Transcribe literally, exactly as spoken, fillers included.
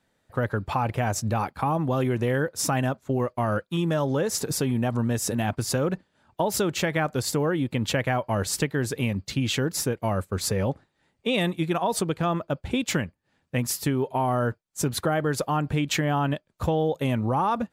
record podcast dot com. While you're there, sign up for our email list so you never miss an episode. Also, check out the store. You can check out our stickers and t-shirts that are for sale. And you can also become a patron. Thanks to our subscribers on Patreon, Cole and Rob.